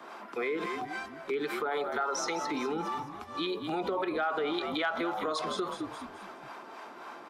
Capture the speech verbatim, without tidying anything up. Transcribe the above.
com ele. Ele foi a entrada cento e um. E muito obrigado aí e até o próximo sorteio.